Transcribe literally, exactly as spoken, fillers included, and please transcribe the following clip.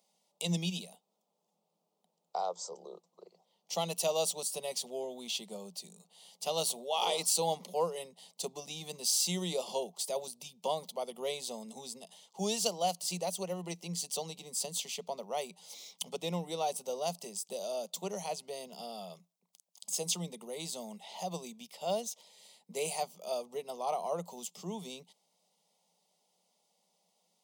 in the media. Absolutely. Trying to tell us what's the next war we should go to. Tell us why it's so important to believe in the Syria hoax that was debunked by the Gray Zone, who's who is a left. See, that's what everybody thinks. It's only getting censorship on the right, but they don't realize that the left is. The, uh, Twitter has been uh, censoring the Gray Zone heavily because they have uh, written a lot of articles proving